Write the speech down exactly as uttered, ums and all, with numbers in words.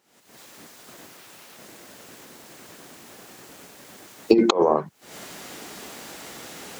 أكيد طبعًا.